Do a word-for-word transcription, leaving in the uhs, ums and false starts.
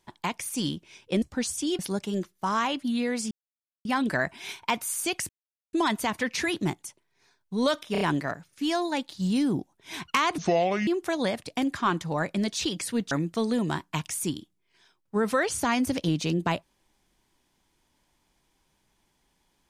X C in perceives looking five years younger at six months after treatment. Look younger. Feel like you. Add volume for lift and contour in the cheeks with Voluma X C. Reverse signs of aging by